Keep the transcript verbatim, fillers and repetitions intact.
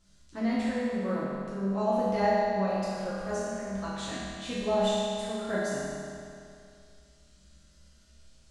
On entering the room, through all the dead white of her present complexion, she blushed to a crimson.